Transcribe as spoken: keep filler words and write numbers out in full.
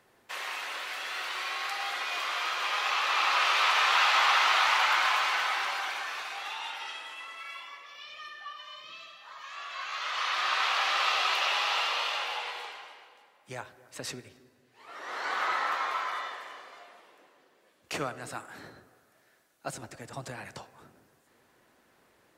いや、久しぶり。今日は皆さん集まってくれて本当にありがとう。